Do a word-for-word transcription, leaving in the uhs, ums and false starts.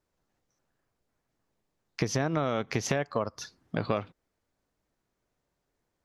Que sea, no, que sea corto, mejor.